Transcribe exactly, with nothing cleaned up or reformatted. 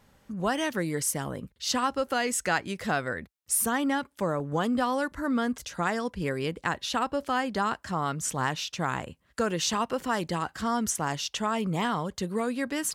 Whatever you're selling, Shopify's got you covered. Sign up for a one dollar per month trial period at shopify.com slash try. Go to shopify.com slash try now to grow your business